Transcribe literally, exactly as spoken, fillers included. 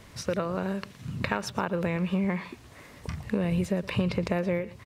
This little uh, cow spotted lamb here, who uh, he's a painted desert.